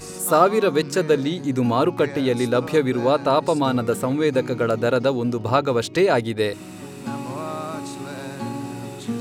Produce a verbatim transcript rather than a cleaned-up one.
ಸಾವಿರ ವೆಚ್ಚದಲ್ಲಿ ಇದು ಮಾರುಕಟ್ಟೆಯಲ್ಲಿ ಲಭ್ಯವಿರುವ ತಾಪಮಾನದ ಸಂವೇದಕಗಳ ದರದ ಒಂದು ಭಾಗವಷ್ಟೇ ಆಗಿದೆ.